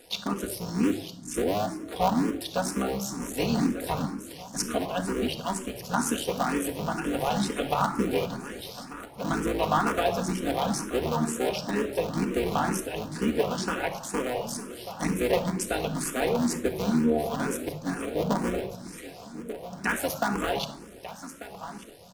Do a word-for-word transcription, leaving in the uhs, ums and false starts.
kommt es nicht sehr prompt, dass man es sehen kann. Es kommt also nicht auf die klassische Weise, wie man eine Leiche erwarten würde. Wenn man so normalerweise sich eine Reichsgründung vorstellt, dann geht dem meist ein kriegerischer Akt voraus. Entweder gibt es da eine Befreiungsbewegung oder es gibt eine Eroberung. Das ist beim Reich, das ist beim Reich